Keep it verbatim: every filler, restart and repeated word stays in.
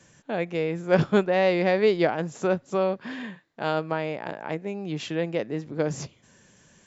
Okay, so there you have it, your answer. So uh my I I think you shouldn't get this because